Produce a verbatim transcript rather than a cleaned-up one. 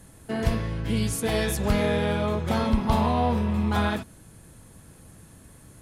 He says, welcome home, my